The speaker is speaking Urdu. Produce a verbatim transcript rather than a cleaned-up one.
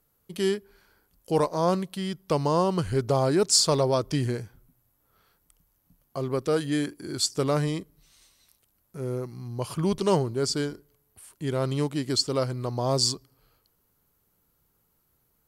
کہ قرآن کی تمام ہدایت صلواتی ہے۔ البتہ یہ اصطلاحیں مخلوط نہ ہوں، جیسے ایرانیوں کی ایک اصطلاح ہے نماز،